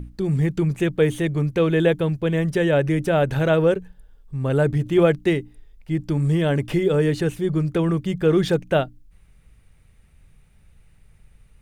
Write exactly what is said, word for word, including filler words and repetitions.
तुम्ही तुमचे पैसे गुंतवलेल्या कंपन्यांच्या यादीच्या आधारावर, मला भीती वाटते की तुम्ही आणखी अयशस्वी गुंतवणुकी करू शकता.